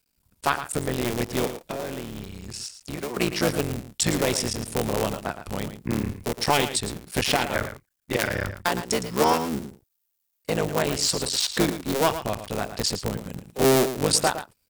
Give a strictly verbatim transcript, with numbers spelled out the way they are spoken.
that familiar with your early years. You'd already driven two races in Formula One at that point, mm. or tried to, for Shadow. Yeah, yeah. And did Ron, in a way, sort of scoop you up after that disappointment? Or was that